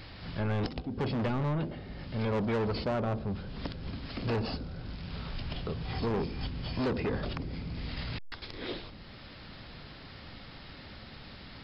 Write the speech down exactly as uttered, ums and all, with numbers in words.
and then keep pushing down on it, and it'll be able to slide off of this little lip here.